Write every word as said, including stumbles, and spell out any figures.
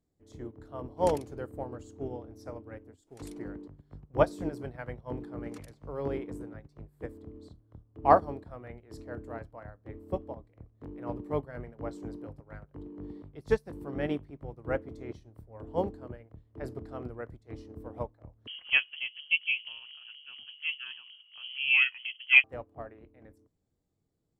to come home to their former school and celebrate their school spirit. Western has been having homecoming as early as the nineteen fifties. Our homecoming is characterized by our big football game and all the programming that Western has built around it. It's just that for many people, the reputation for homecoming has become the reputation for Hoko. Party, and it's